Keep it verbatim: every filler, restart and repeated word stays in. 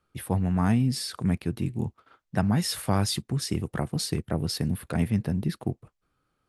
de forma mais, como é que eu digo, da mais fácil possível pra você, pra você não ficar inventando desculpa.